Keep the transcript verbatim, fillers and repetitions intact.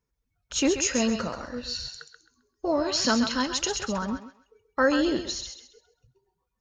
Two train cars, or sometimes just one, are used.